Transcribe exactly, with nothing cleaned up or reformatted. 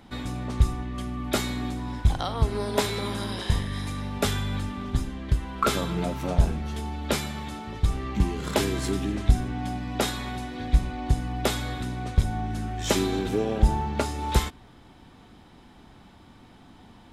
Comme la vague irrésolue, je vais